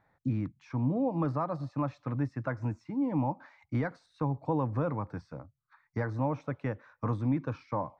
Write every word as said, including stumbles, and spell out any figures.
І чому ми зараз усі наші традиції так знецінюємо, і як з цього кола вирватися? Як, знову ж таки, розуміти, що